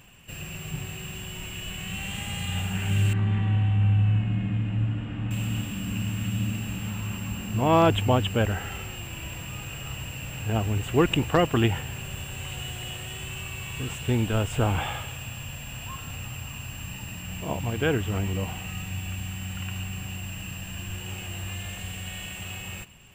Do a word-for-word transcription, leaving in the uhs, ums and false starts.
Much, much better. Yeah, when it's working properly, this thing does. Uh, oh, my battery's running low.